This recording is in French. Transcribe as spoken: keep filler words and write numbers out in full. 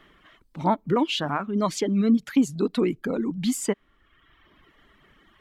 Blanchard, une ancienne monitrice d'auto-école au Bicêtre.